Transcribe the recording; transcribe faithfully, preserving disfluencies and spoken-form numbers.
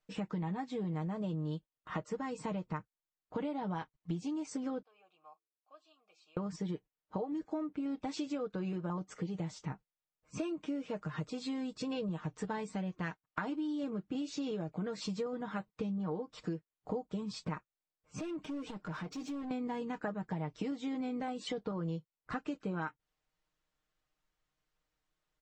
せんきゅうひゃくななじゅうななねんに発売された。これらはビジネス用途よりも個人で使用するホームコンピュータ市場という場を作り出した。せんきゅうひゃくはちじゅういちねんに発売された アイビーエムピーシー はこの市場の発展に大きく貢献した。せんきゅうひゃくはちじゅうねんだいなかばからきゅうじゅうねんだい初頭にかけては